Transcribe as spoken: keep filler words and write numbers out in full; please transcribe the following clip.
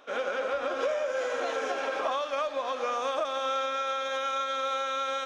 Ağam ağam